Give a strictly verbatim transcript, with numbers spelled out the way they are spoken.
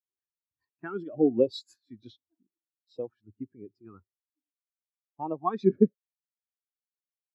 Karen's got a whole list. She's just selfishly keeping it together. Hannah, why should we,